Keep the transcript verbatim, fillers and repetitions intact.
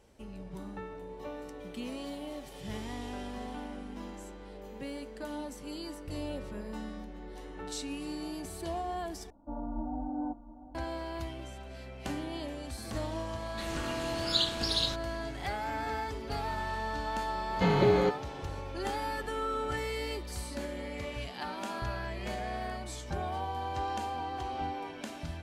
Give thanks because he's given Jesus Christ, his Son, and now let the weak say I am strong.